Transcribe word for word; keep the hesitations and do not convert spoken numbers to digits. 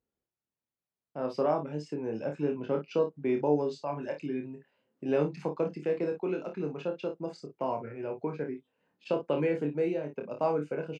أنا بصراحة باحس إن الأكل المشطشط بيبوّظ طعم الأكل، لإن لو أنتِ فكّرتِ فيها كده كل الأكل المشطشط نفس الطعم، يعني لو كشري شطة مية في المية هتبقى طعم الفراخ